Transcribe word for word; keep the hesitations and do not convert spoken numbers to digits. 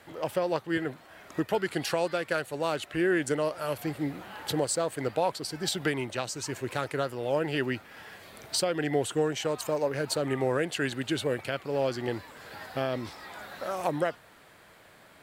I felt like we didn't, we probably controlled that game for large periods, and I, I was thinking to myself in the box, I said, this would be an injustice if we can't get over the line here. We so many more scoring shots, felt like we had so many more entries, we just weren't capitalising, and um, I'm wrapped